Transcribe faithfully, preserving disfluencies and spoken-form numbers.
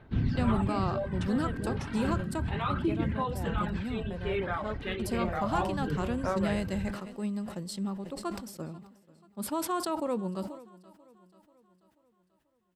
그냥 뭔가 뭐 문학적, 미학적 얘기를 했었거든요. 제가 과학이나 다른 분야에 대해 갖고 있는 관심하고 똑같았어요. 뭐 서사적으로 뭔가